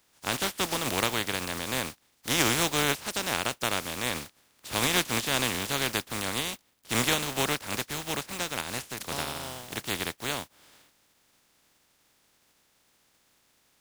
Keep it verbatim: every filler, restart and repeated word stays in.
안철수 후보는 뭐라고 얘기를 했냐면은 이 의혹을 사전에 알았다라면은 정의를 중시하는 윤석열 대통령이 김기현 후보를 당대표 후보로 생각을 안 했을 거다. 아. 이렇게 얘기를 했고요.